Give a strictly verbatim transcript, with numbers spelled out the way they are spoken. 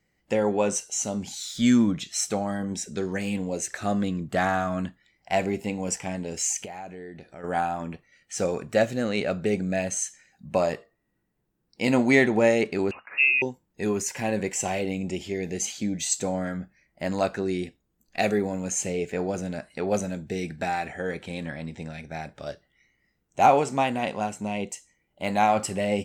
There was some huge storms. The rain was coming down. Everything was kind of scattered around. So definitely a big mess, but in a weird way, it was cool. It was kind of exciting to hear this huge storm, and luckily everyone was safe. It wasn't a it wasn't a big bad hurricane or anything like that, but that was my night last night. And now today,